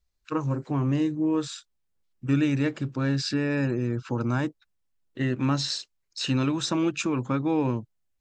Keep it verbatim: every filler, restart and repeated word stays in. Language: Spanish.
Para jugar con amigos, yo le diría que puede ser eh, Fortnite. Eh, más, si no le gusta mucho el juego,